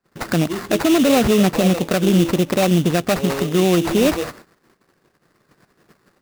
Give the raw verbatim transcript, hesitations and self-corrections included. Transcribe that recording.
Тема доложил начальник управления территориальной безопасности ГО ИТС